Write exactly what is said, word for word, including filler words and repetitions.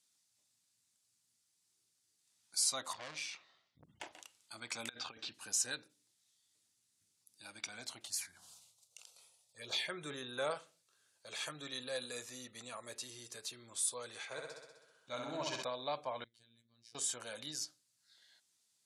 s'accroche avec la lettre qui précède et avec la lettre qui suit. Et alhamdulillah, alhamdulillah alladhi bi ni'matihi tatimmu as-salihat. La louange est à Allah par lequel les bonnes choses se réalisent.